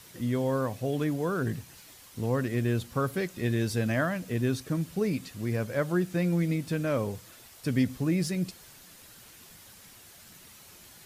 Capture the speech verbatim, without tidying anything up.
your holy word. Lord, it is perfect, it is inerrant, it is complete. We have everything we need to know to be pleasing to